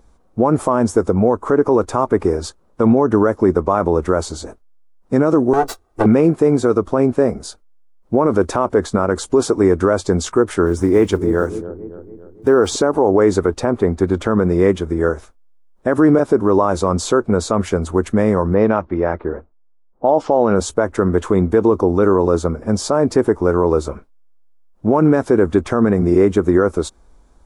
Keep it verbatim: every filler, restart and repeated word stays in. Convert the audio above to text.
One finds that the more critical a topic is, the more directly the Bible addresses it. In other words, the main things are the plain things. One of the topics not explicitly addressed in Scripture is the age of the earth. There are several ways of attempting to determine the age of the earth. Every method relies on certain assumptions which may or may not be accurate. All fall in a spectrum between biblical literalism and scientific literalism. One method of determining the age of the earth is